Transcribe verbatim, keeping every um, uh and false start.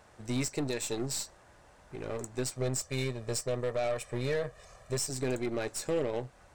these conditions, you know, this wind speed, this number of hours per year, this is going to be my total